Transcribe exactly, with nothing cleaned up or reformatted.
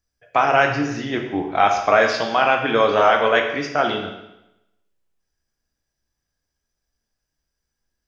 Paradisíaco. As praias são maravilhosas, a água lá é cristalina.